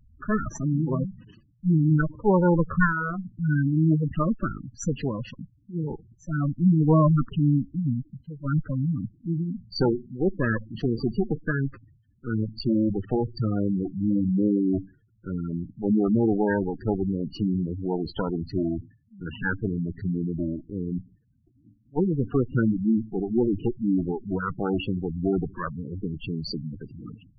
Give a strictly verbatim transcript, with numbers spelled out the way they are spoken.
crap. I mean, like, you know, pull over the car and use a telephone situation. Yeah. So, you know, well, how can you, you know, just like on them. Mm-hmm. So, with that, so, so take us back uh, to the first time that you knew, um, when you were made aware that COVID nineteen was really starting to uh, happen in the community, and when was the first time that you, that it really hit you that the operations of your department was going to change significantly?